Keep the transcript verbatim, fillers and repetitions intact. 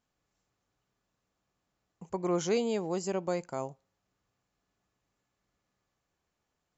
погружение в озеро байкал